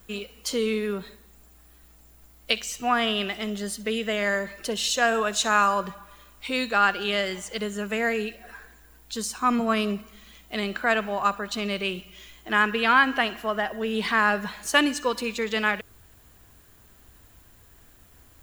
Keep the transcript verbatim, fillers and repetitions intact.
to explain and just be there to show a child who God is. It is a very just humbling and incredible opportunity. And I'm beyond thankful that we have Sunday school teachers in our